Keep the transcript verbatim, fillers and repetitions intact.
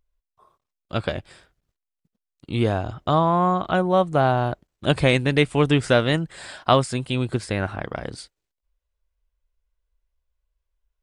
Okay. Yeah. Oh, I love that. Okay, and then day four through seven, I was thinking we could stay in a high rise.